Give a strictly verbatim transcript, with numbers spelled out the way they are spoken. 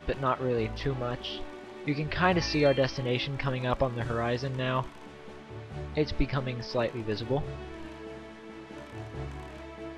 but not really too much. You can kind of see our destination coming up on the horizon now. It's becoming slightly visible.